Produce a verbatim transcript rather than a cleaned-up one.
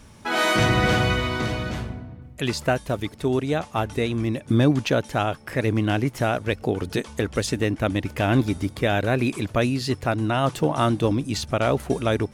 L-istat ta' Victoria għaddej minn mewġa ta' kriminalità rekord. Il-President Amerikan jiddikjara li l-pajjiżi tan-NATO għandhom jisparaw fuq l-ajruporti